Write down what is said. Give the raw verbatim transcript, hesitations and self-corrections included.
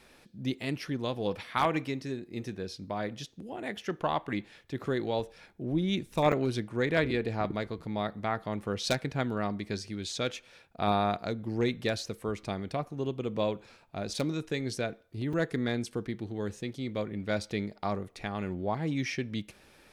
the entry level of how to get into, into this and buy just one extra property to create wealth, we thought it was a great idea to have Michael come back on for a second time around because he was such uh, a great guest the first time, and talk a little bit about uh, some of the things that he recommends for people who are thinking about investing out of town and why you should be